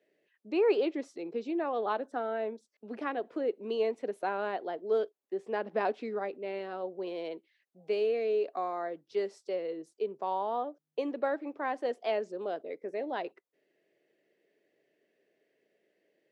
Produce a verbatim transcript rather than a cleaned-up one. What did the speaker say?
Very interesting because, you know, a lot of times we kind of put men to the side, like, look, it's not about you right now, when they are just as involved in the birthing process as the mother because they're like,